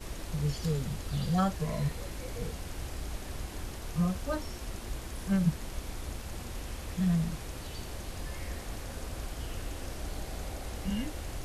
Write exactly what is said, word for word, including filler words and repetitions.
厳しいかなとは思うけど、残し、うん、うん、うん。